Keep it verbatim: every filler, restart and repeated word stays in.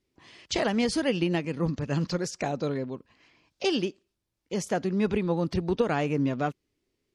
C'è la mia sorellina che rompe tanto le scatole che... e lì è stato il mio primo contributo Rai che mi aveva